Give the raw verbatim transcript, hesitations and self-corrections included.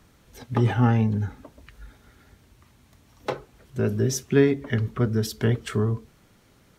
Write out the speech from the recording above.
behind the display and put the spec through